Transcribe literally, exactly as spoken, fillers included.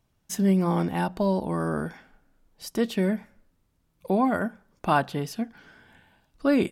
listening on Apple or Stitcher or Podchaser, please